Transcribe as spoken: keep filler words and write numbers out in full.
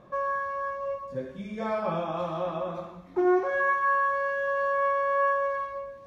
Tekiah.